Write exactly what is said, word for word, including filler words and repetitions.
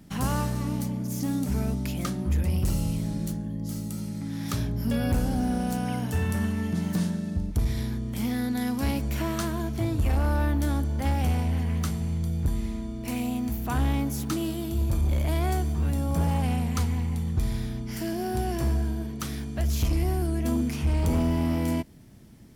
Hearts and broken dreams. Ooh. Then I wake up and you're not there. Pain finds me everywhere. Ooh. But you don't care.